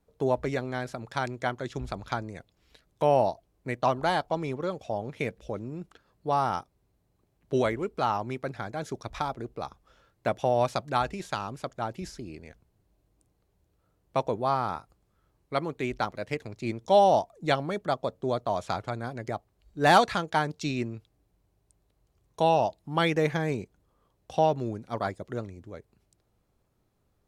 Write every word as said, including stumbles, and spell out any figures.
ตัวไปยังงานสำคัญการประชุมสำคัญเนี่ยก็ในตอนแรกก็มีเรื่องของเหตุผลว่าป่วยหรือเปล่ามีปัญหาด้านสุขภาพหรือเปล่าแต่พอสัปดาห์ที่สามสัปดาห์ที่สี่เนี่ยปรากฏว่ารัฐมนตรีต่างประเทศของจีนก็ยังไม่ปรากฏตัวต่อสาธารณะนะครับแล้วทางการจีนก็ไม่ได้ให้ข้อมูลอะไรกับเรื่องนี้ด้วย